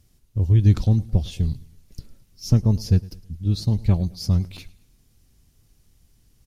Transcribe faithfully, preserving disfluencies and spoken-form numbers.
Rue des Grandes Portions, cinquante-sept, deux cent quarante-cinq